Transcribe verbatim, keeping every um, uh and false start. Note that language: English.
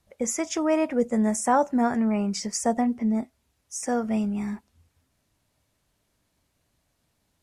is situated within the South Mountain range of southern Pennsylvania.